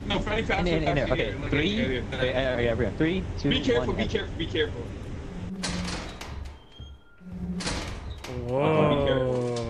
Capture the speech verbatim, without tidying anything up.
No, Freddy faster. In, in, in there. Okay, three. Okay, okay, everyone. Three, two, one. Be careful. Be careful. Be careful. Whoa. Be careful.